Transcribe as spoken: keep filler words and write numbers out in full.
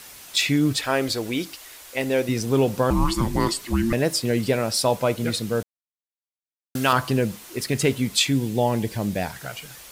two times a week. And there are these little burners in the last three minutes. You know, you get on a salt bike and yep. do some burpees. Not going to, it's going to take you too long to come back. Gotcha.